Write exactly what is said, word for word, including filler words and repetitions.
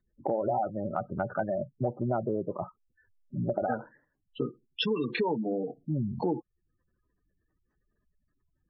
こう、ラーメン、あとなんかね、もつ鍋とか。だから、ちょ、ちょうど今日も、うん、こう、